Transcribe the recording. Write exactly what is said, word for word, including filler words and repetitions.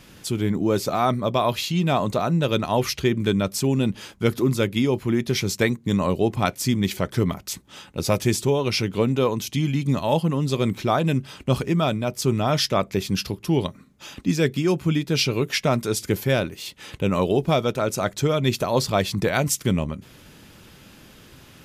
Zu den U S A, aber auch China und anderen aufstrebenden Nationen wirkt unser geopolitisches Denken in Europa ziemlich verkümmert. Das hat historische Gründe und die liegen auch in unseren kleinen, noch immer nationalstaatlichen Strukturen. Dieser geopolitische Rückstand ist gefährlich, denn Europa wird als Akteur nicht ausreichend ernst genommen.